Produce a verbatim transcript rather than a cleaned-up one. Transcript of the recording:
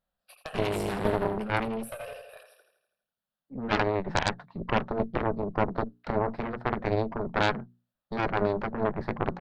Eh, nadie, nadie, exacto, ¿qué importa? Lo que importa, todo que le faltaría encontrar la herramienta con la que se corta.